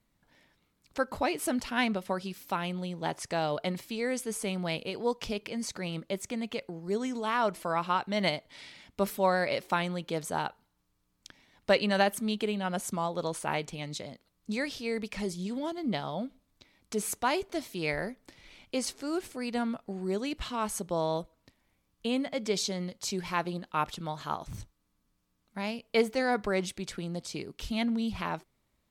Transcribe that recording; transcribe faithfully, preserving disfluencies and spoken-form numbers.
for quite some time before he finally lets go. And fear is the same way. It will kick and scream. It's going to get really loud for a hot minute before it finally gives up. But, you know, that's me getting on a small little side tangent. You're here because you want to know, despite the fear, is food freedom really possible in addition to having optimal health, right? Is there a bridge between the two? Can we have